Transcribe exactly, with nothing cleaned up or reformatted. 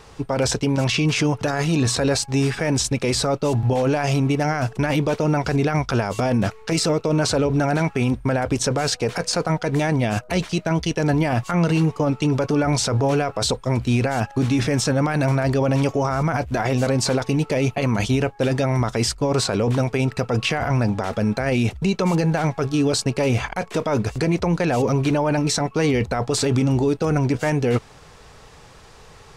para sa team ng Shinshu dahil sa last defense ni Kai Sotto, bola hindi na nga naibato ng kanilang kalaban. Kai Sotto na sa loob na nga ng paint malapit sa basket at sa tangkad nga niya ay kitang kita na niya ang ring, konting bato lang sa bola, pasok ang tira. Good defense na naman ang nagawa ng Yokohama at dahil na rin sa laki ni Kai ay mahirap talagang maka-score sa loob ng paint kapag siya ang nagbabantay. Dito maganda ang pag-iwas ni Kai at kapag ganitong galaw ang ginawa ng isang player tapos ay binunggo ito ng defender,